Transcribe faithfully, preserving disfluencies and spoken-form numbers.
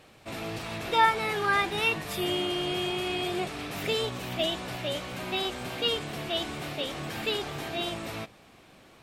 Donne-moi des thunes. Fric, fric, fric, fric, fric, fric, fric, fric, fric.